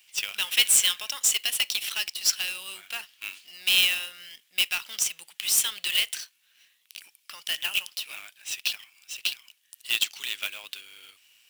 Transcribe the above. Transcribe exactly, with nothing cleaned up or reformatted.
Tu vois. Bah en fait, c'est important. C'est pas ça qui fera que tu seras heureux ou pas. Mmh. Mais, euh, mais par contre, c'est beaucoup plus simple de l'être quand t'as de l'argent, tu vois. Ouais, c'est clair, c'est clair. Et du coup, les valeurs de